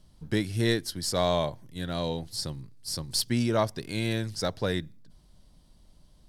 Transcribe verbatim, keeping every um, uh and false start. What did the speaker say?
big hits. We saw, you know, some some speed off the end because I played